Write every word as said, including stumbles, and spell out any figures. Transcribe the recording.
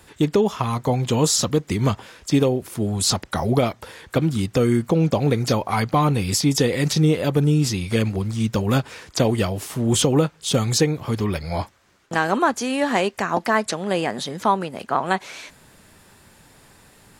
亦都下降咗十一點啊，至到負十九噶。咁而對工黨領袖艾巴尼斯即係 Anthony Albanese 嘅滿意度呢，就由負數呢上升去到零。嗱，咁啊，至於喺較佳總理人選方面嚟講呢。